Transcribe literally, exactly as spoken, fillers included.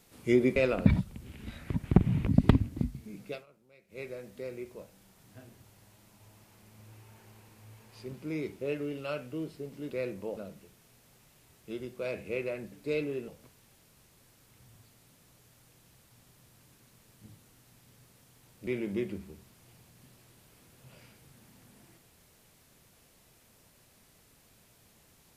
He realises he cannot make head and tail equal. Simply head will not do, simply tail both not do. He requires head and tail will not. Really beautiful.